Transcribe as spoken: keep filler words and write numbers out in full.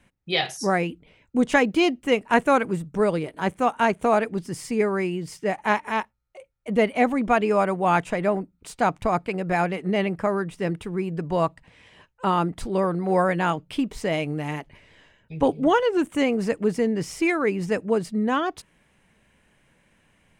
Yes. Right. Which I did think, I thought it was brilliant. I thought I thought it was a series that I, I, that everybody ought to watch. I don't stop talking about it and then encourage them to read the book um, to learn more, and I'll keep saying that. Mm-hmm. But one of the things that was in the series that was not